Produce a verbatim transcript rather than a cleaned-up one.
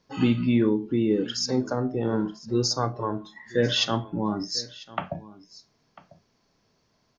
Biguiot, Pierre, cinquante et un, deux cent trente, Fer-Champnoise.